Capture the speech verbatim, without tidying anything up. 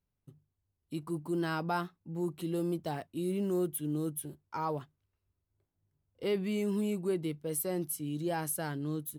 ikuku na-agba bụ kilomita iri na otu n'otu awa, ebe ihu igwe dị pasentị iri asaa na otu